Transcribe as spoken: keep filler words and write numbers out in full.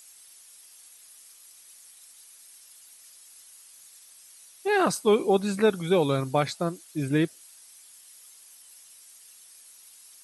Ya aslında o, o diziler güzel oluyor. Yani baştan izleyip